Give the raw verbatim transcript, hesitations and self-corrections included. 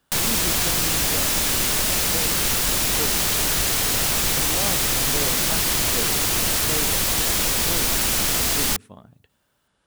Dignified.